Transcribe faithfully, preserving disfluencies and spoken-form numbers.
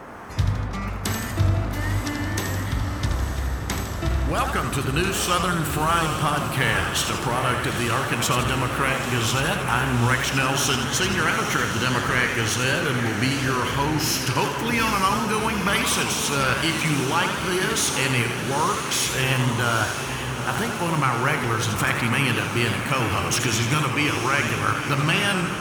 Welcome to the New Southern Fried Podcast, a product of the Arkansas Democrat Gazette. I'm Rex Nelson, senior editor of the Democrat Gazette, and will be your host, hopefully on an ongoing basis. Uh, if you like this and it works, and uh, I think one of my regulars, in fact, he may end up being a co-host because he's going to be a regular. The man